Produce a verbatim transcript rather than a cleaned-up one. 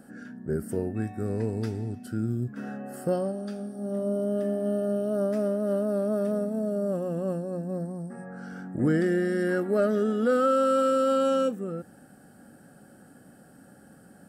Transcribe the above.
before we go too far. We were lovers.